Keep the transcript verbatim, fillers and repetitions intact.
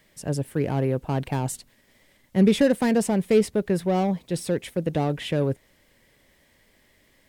as a free audio podcast. And be sure to find us on Facebook as well. Just search for The Dog Show with